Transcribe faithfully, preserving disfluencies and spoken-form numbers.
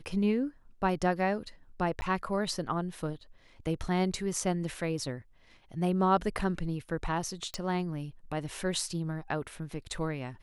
Canoe, by dugout, by pack-horse and on foot, they planned to ascend the Fraser, and they mobbed the company for passage to Langley by the first steamer out from Victoria,